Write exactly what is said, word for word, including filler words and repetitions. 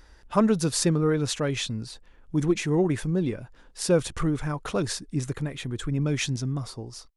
Hundreds of similar illustrations, with which you're already familiar, serve to prove how close is the connection between emotions and muscles.